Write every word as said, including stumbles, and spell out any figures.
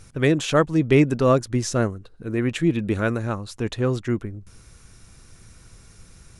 The man sharply bade the dogs be silent, and they retreated behind the house, their tails drooping.